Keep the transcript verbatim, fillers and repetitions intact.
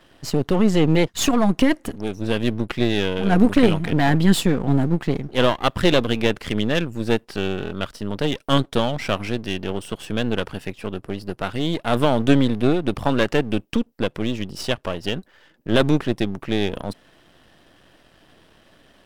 C'est autorisé, mais sur l'enquête... Oui, vous avez bouclé euh, On a bouclé, bouclé ben, bien sûr, on a bouclé. Et alors, après la brigade criminelle, vous êtes, euh, Martine Monteil, un temps chargée des, des ressources humaines de la préfecture de police de Paris, avant, en deux mille deux, de prendre la tête de toute la police judiciaire parisienne. La boucle était bouclée en...